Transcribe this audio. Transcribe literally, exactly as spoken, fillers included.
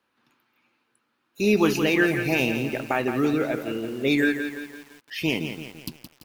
He was later hanged by the ruler of Later Qin.